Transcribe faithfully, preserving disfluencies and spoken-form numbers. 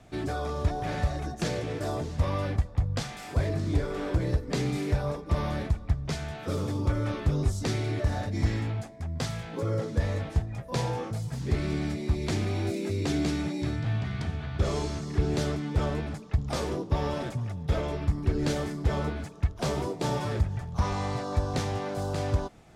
No hesitating, oh boy, when you're with me, oh boy, the world will see that you were meant for me. Dum dum dum, oh boy, dum dum dum, oh boy.